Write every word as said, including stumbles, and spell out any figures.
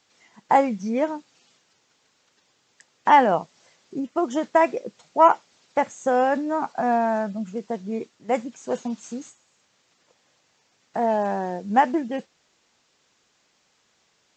à lui dire. Alors, il faut que je tag trois personnes. Euh, donc, je vais taguer l'Addict soixante-six, euh, ma bulle de